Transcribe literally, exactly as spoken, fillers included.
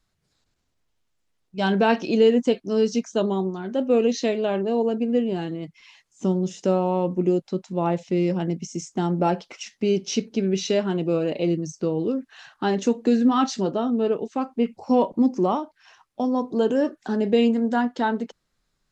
Yani belki ileri teknolojik zamanlarda böyle şeyler de olabilir yani. Sonuçta Bluetooth, Wi-Fi hani bir sistem belki küçük bir çip gibi bir şey hani böyle elimizde olur. Hani çok gözümü açmadan böyle ufak bir komutla o notları hani beynimden kendi